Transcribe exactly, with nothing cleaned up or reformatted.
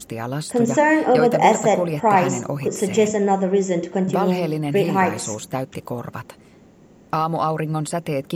Concern over the asset price could suggest another reason to continue rate hikes. Valheellinen hiljaisuus täytti korvat. Aamuauringon säteet